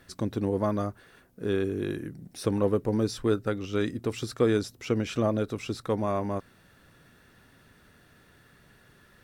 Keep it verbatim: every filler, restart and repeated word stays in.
skontynuowana. Yy, są nowe pomysły, także i to wszystko jest przemyślane, to wszystko ma... ma